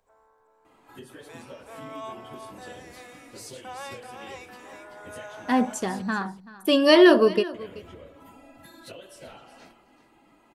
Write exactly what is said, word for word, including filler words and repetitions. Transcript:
अच्छा हाँ, सिंगल लोगों के।